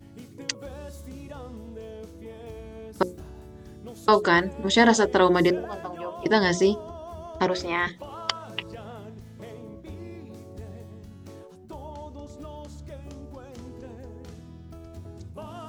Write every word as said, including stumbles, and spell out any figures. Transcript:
Tahu kan? Maksudnya rasa trauma dia tuh bukan tanggung jawab kita nggak sih? Harusnya.